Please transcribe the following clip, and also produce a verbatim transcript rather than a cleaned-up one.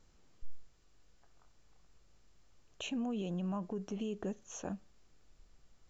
почему я не могу двигаться